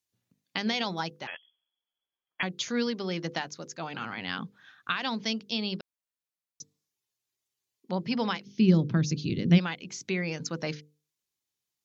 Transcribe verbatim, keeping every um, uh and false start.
And they don't like that. I truly believe that that's what's going on right now. I don't think anybody, well, people might feel persecuted. They might experience what they feel.